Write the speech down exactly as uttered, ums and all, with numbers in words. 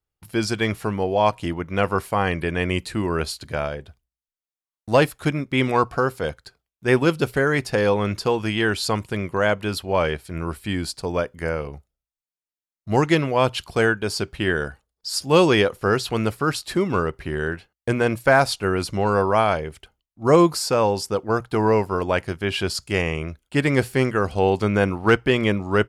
visiting from Milwaukee would never find in any tourist guide. Life couldn't be more perfect. They lived a fairy tale until the year something grabbed his wife and refused to let go. Morgan watched Claire disappear, slowly at first when the first tumor appeared, and then faster as more arrived. Rogue cells that worked her over like a vicious gang, getting a finger hold and then ripping and ripping